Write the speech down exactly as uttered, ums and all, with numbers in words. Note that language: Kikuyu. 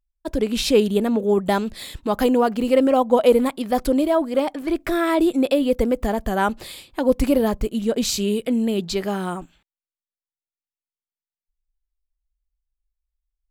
turigicĩirie na mũgũnda. Mwaka-inĩ wa ngiri igĩrĩ mĩrongo ĩrĩ na ithatũ nĩ raugire thirikari nĩ ĩigĩte mĩtaratara ya gũtigĩrĩra atĩ irio ici nĩ njega.